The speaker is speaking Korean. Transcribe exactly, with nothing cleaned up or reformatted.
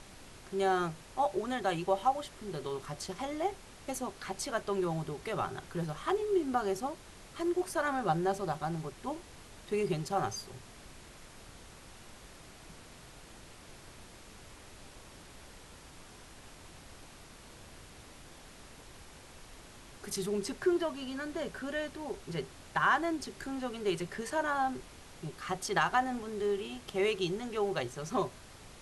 그냥 어 오늘 나 이거 하고 싶은데 너 같이 할래? 해서 같이 갔던 경우도 꽤 많아. 그래서 한인 민박에서 한국 사람을 만나서 나가는 것도 되게 괜찮았어. 그치, 조금 즉흥적이긴 한데 그래도 이제 나는 즉흥적인데 이제 그 사람 같이 나가는 분들이 계획이 있는 경우가 있어서